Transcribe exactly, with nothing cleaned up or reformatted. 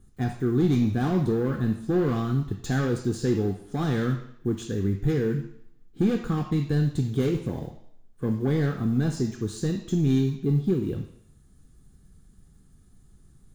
After leading Valdor and Floron to Tara's disabled flyer, which they repaired, he accompanied them to Gaethal, from where a message was sent to me in Helium.